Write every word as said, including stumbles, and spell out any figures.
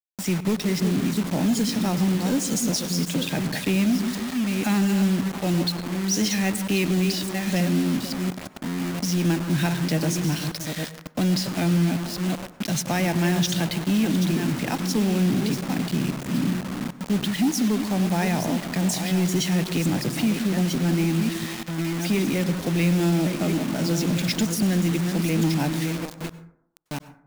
Sie wirklich ein super unsicherer Hund ist, ist das für sie total bequem ähm, und sicherheitsgebend, wenn sie jemanden hat, der das macht. Und ähm, das war ja meine Strategie, um die irgendwie abzuholen und die, die gut hinzubekommen, war ja auch ganz viel Sicherheit geben, also viel Führung übernehmen, viel ihre Probleme, ähm, also sie unterstützen, wenn sie die Probleme hat.